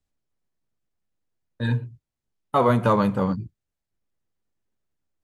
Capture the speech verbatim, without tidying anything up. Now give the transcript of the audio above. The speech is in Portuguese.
É. Tá bem, tá bem, tá bem.